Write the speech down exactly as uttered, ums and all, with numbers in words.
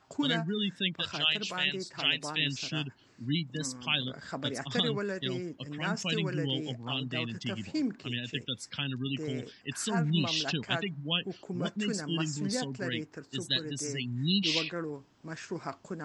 But I really think that Giants fans, Giants fans should read this pilot that's on, you know, a crime-fighting duo of Ron Dane and Tiki Barber. I mean, I think that's kind of really cool. It's so niche, too. I think what, what makes Bleeding Blue so great is that this is a niche